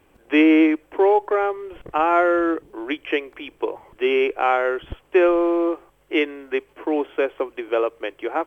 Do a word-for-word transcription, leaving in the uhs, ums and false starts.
The programs are reaching people. They are still in the process of development. You have